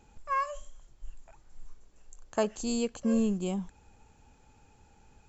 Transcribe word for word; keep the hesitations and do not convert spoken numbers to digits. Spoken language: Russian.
какие книги